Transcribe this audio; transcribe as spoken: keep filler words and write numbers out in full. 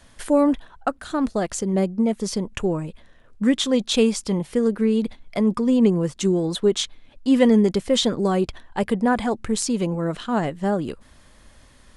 formed a complex and magnificent toy, richly chased and filigreed and gleaming with jewels which, even in the deficient light, I could not help perceiving were of high value.